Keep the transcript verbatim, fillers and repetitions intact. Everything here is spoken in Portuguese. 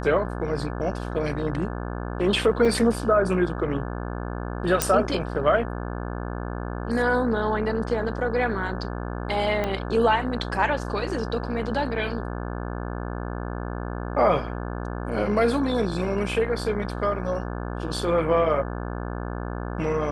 hotel, ficou mais em conta, ficou no Airbnb. E a gente foi conhecendo cidades no meio do caminho. Você já sabe Ente- pra onde você vai? Não, não, ainda não tem nada programado. É, e lá é muito caro as coisas? Eu tô com medo da grana. Ah, é, mais ou menos, não, não chega a ser muito caro, não. Se você levar uma